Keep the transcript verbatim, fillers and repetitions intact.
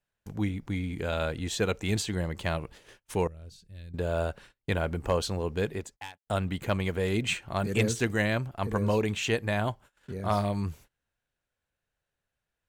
we we uh, you set up the Instagram account for us, and uh, you know I've been posting a little bit. It's at Unbecoming of Age on it Instagram. Is. I'm it promoting is. shit now. Yes. Um,